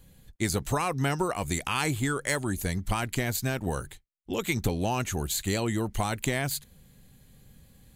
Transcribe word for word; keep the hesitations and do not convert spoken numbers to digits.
is a proud member of the I Hear Everything Podcast Network. Looking to launch or scale your podcast?